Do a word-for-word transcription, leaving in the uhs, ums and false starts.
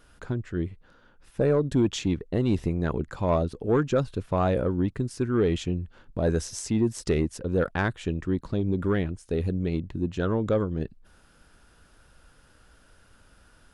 country failed to achieve anything that would cause or justify a reconsideration by the seceded states of their action to reclaim the grants they had made to the general government